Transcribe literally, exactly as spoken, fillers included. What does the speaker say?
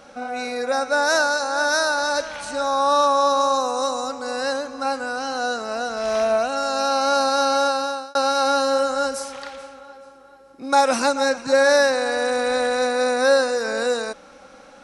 میرود جان من است مرهم دل